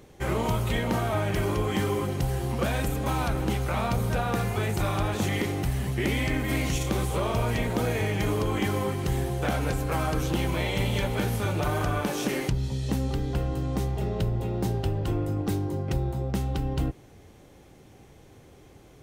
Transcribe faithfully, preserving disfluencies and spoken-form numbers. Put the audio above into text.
Руки малюють безбарвні правда пейзажі, і вічно зорі хвилюють, та не справжніми є персонажі.